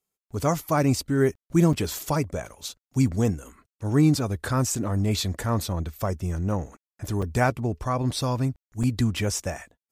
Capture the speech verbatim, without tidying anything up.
With our fighting spirit, we don't just fight battles, we win them. Marines are the constant our nation counts on to fight the unknown. And through adaptable problem solving, we do just that.